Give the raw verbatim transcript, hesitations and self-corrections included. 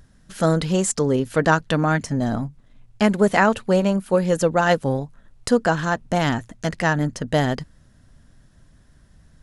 phoned hastily for Doctor Martineau, and without waiting for his arrival, took a hot bath and got into bed.